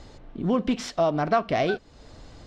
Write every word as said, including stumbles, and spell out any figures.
Vulpix, oh merda, ok.